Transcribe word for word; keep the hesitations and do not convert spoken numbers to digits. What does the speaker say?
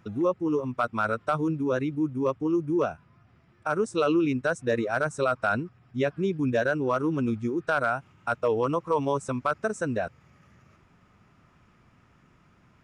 dua puluh empat Maret tahun dua ribu dua puluh dua. Arus lalu lintas dari arah selatan, yakni Bundaran Waru menuju utara, atau Wonokromo sempat tersendat.